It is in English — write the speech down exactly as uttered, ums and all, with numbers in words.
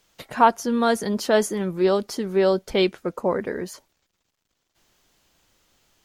Katsuma's interest in reel-to-reel tape recorders.